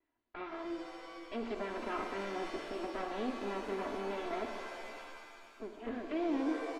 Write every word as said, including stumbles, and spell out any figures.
Um, Instagram account for anyone to see the bunnies, and that's what we name it. And then